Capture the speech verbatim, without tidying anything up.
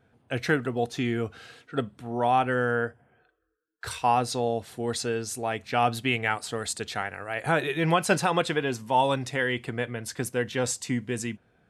attributable to sort of broader causal forces like jobs being outsourced to China, right? In one sense, how much of it is voluntary commitments because they're just too busy